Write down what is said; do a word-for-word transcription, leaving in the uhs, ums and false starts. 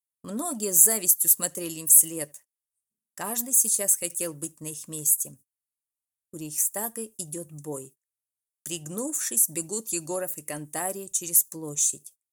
Многие с завистью смотрели им вслед. Каждый сейчас хотел быть на их месте. У Рейхстага идет бой. Пригнувшись, бегут Егоров и Кантария через площадь.